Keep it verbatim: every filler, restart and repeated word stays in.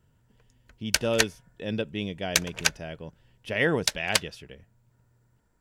he does end up being a guy making a tackle. Jair was bad yesterday.